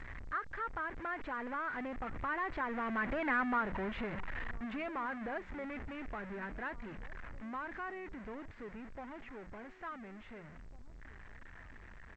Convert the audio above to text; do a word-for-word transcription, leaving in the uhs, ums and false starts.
આખા પાર્કમાં ચાલવા અને પગપાળા ચાલવા માટેના માર્ગો છે, જેમાં દસ મિનિટની પદયાત્રાથી માર્ગારેટ ધોધ સુધી પહોંચવું પણ સામેલ છે.